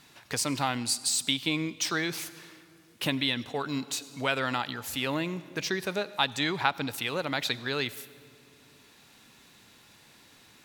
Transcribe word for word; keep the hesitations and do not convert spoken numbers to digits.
Because sometimes speaking truth can be important whether or not you're feeling the truth of it. I do happen to feel it. I'm actually really